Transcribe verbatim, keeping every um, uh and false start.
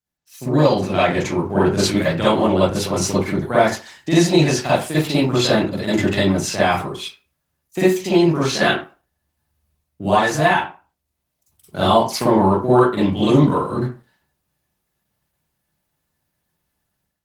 thrilled that I get to report it this week. I don't want to let this one slip through the cracks. Disney has cut fifteen percent of entertainment staffers. fifteen percent. Why is that? Well, it's from a report in Bloomberg.